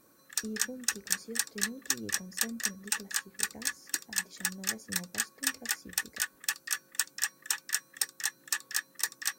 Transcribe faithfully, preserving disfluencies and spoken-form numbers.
I punti così ottenuti gli consentono di classificarsi al diciannovesimo posto in classifica.